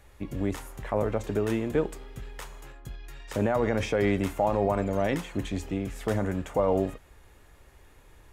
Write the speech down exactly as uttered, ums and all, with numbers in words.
with color adjustability inbuilt. So now we're going to show you the final one in the range, which is the three hundred twelve